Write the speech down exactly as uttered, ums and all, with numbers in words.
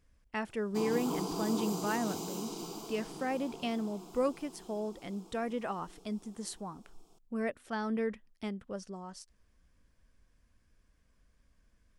After rearing and plunging violently, the affrighted animal broke its hold and darted off into the swamp, where it floundered and was lost.